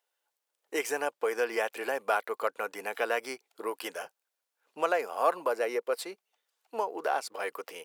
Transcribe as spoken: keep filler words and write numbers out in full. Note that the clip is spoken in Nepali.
एकजना पैदल यात्रीलाई बाटो कट्न दिनका लागि रोकिँदा मलाई हर्न बजाइएपछि म उदास भएको थिएँ।